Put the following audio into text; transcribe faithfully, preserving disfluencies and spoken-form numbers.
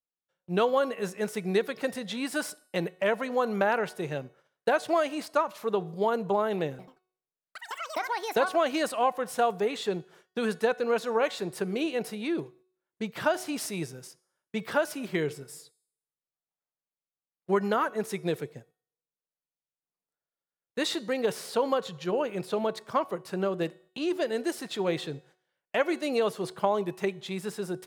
No one is insignificant to Jesus, and everyone matters to him. That's why he stopped for the one blind man. That's why he has, That's why he has offered salvation through his death and resurrection to me and to you, because he sees us, because he hears us. We're not insignificant. This should bring us so much joy and so much comfort to know that even in this situation, everything else was calling to take Jesus' attention.